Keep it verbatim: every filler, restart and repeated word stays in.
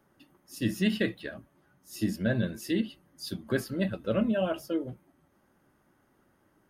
Si zik akka, si zzman n zik, seg wasmi heddren yiɣersiwen.